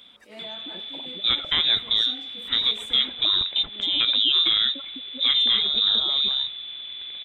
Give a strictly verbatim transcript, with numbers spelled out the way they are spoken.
Era a partir de que fica sempre